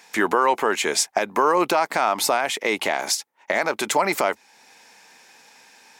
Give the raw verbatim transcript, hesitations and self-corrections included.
for your Burrow purchase at burrow.com slash ACAST and up to twenty-five